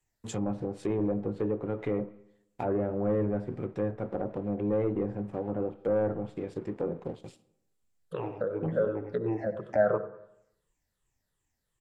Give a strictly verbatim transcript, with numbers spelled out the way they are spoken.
mucho más sensible. Entonces yo creo que habían huelgas y protestas para poner leyes en favor a los perros y ese tipo de cosas. Ok, ok, qué linda tu perro.